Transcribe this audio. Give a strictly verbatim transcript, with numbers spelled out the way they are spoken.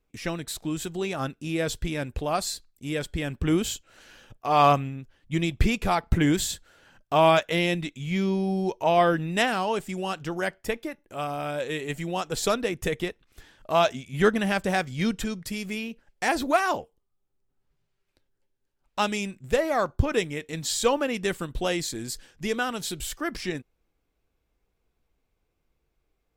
shown exclusively on E S P N Plus, E S P N Plus. Um, you need Peacock Plus. Uh, and you are now, if you want direct ticket, uh, if you want the Sunday ticket, uh, you're going to have to have YouTube T V as well. I mean, they are putting it in so many different places. The amount of subscription